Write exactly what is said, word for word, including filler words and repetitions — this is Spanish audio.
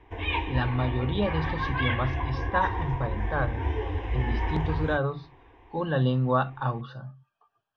La mayoría de estos idiomas está emparentada, en distintos grados, con la lengua hausa.